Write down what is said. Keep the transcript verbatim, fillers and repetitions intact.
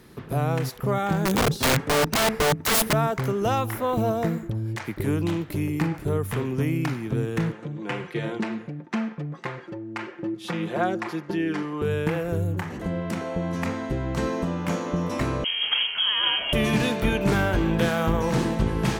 Past crimes, despite the love for her, he couldn't keep her from leaving again. She had to do it. To the good man down,